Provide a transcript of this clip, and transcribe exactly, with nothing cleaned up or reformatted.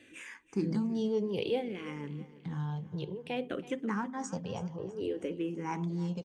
Thì đương nhiên Linh nghĩ á là, ờ, những cái tổ chức đó nó sẽ bị ảnh hưởng nhiều tại vì làm gì thì